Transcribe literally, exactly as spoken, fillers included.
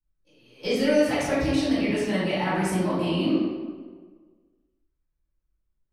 Is there this expectation that you're just gonna get every single game?